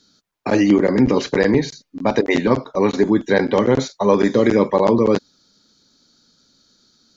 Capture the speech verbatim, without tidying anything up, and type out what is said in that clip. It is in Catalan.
El lliurament dels premis va tenir lloc a les divuit trenta hores a l'Auditori del Palau de la Generalitat.